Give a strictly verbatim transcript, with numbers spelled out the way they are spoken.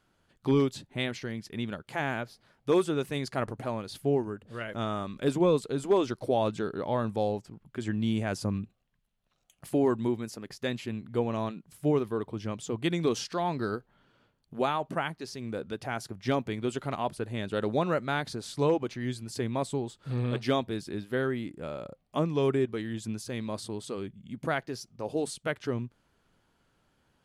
glutes, hamstrings, and even our calves. Those are the things kind of propelling us forward. Right. Um, as well as as well as your quads are, are involved because your knee has some forward movement, some extension going on for the vertical jump. So getting those stronger while practicing the, the task of jumping, those are kind of opposite hands, right? A one rep max is slow, but you're using the same muscles. Mm-hmm. A jump is is very uh, unloaded, but you're using the same muscles. So you practice the whole spectrum